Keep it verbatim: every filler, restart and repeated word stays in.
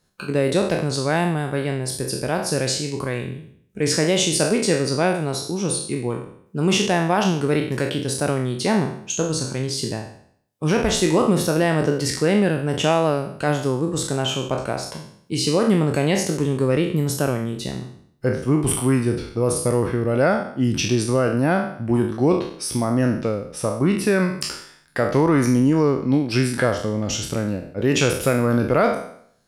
когда идет так называемая военная спецоперация России в Украине. Происходящие события вызывают у нас ужас и боль. Но мы считаем важным говорить на какие-то сторонние темы, чтобы сохранить себя. Уже почти год мы вставляем этот дисклеймер в начало каждого выпуска нашего подкаста. И сегодня мы наконец-то будем говорить не на сторонние темы. Этот выпуск выйдет двадцать второго февраля, и через два дня будет год с момента события, которое изменило ну, жизнь каждого в нашей стране. Речь о специальной военной операции.